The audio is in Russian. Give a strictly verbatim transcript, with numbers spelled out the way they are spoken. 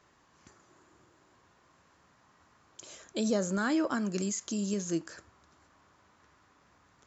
я знаю английский язык